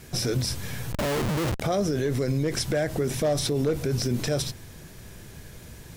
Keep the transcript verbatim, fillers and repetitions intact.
acids are positive when mixed back with phospholipids and tested.